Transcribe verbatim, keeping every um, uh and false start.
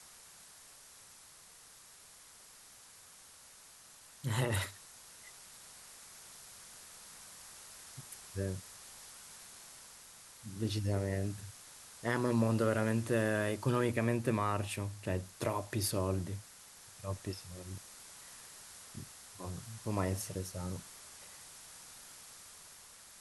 Eh, sì, decisamente. Eh, ma è un mondo veramente economicamente marcio, cioè troppi soldi, troppi soldi. No, non può mai essere sano.